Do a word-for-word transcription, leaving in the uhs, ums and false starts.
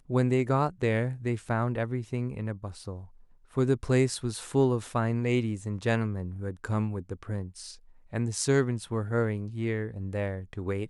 When they got there, they found everything in a bustle, for the place was full of fine ladies and gentlemen who had come with the prince, and the servants were hurrying here and there to wait